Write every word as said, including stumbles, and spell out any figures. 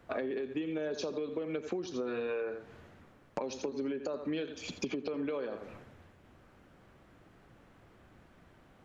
E dim ne çfarë duhet bëjmë në fushë dhe është posibilitet mirë të fitojmë lojat.